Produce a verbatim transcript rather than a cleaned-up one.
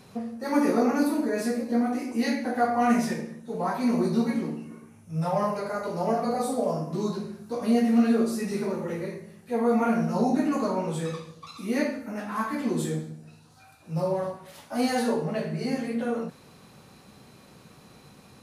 તેમાંથી હવે મને શું કહે છે કે તેમાંથી એક ટકા પાણી છે તો બાકીનું વધ્યું કેટલું નવ્વાણું ટકા તો નવ્વાણું ટકા શું હોવાનું દૂધ તો અહીંયાથી મને જો સીધી ખબર પડી ગઈ કે હવે મારે નવું કેટલું કરવાનું છે એક અને આ કેટલું છે નવ્વાણું અહીંયા જો મને બે લીટર